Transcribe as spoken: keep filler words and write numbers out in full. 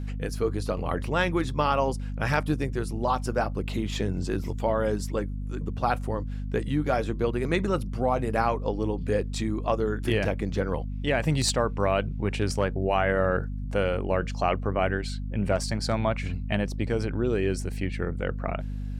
It's focused on large language models. I have to think there's lots of applications as far as like the, the platform that you guys are building. And maybe let's broaden it out a little bit to other fintech yeah. in general. Yeah, I think you start broad, which is like, why are the large cloud providers investing so much? Mm-hmm. And it's because it really is the future of their product.